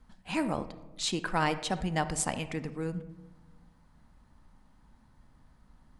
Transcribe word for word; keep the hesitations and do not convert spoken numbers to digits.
"Harold," she cried, jumping up as I entered the room.